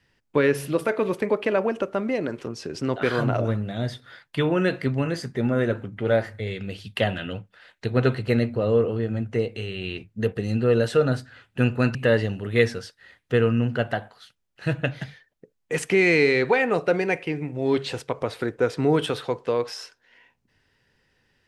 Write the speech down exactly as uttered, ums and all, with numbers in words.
Pues los tacos los tengo aquí a la vuelta también, entonces no pierdo Ah, nada. buenazo. Qué bueno, qué bueno ese tema de la cultura eh, mexicana, ¿no? Te cuento que aquí en Ecuador, obviamente, eh, dependiendo de las zonas, tú encuentras hamburguesas, pero nunca tacos. Es que, bueno, también aquí hay muchas papas fritas, muchos hot dogs.